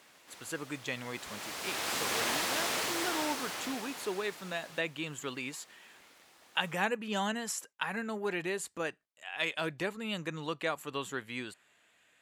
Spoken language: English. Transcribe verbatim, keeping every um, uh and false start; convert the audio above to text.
specifically January twenty-eighth. So we're a little over two weeks away from that, that game's release. I gotta be honest, I don't know what it is, but I, I definitely am gonna look out for those reviews.